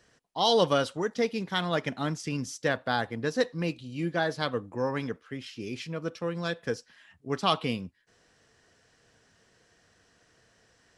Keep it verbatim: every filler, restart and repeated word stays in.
all of us, we're taking kind of like an unseen step back. And does it make you guys have a growing appreciation of the touring life? Because we're talking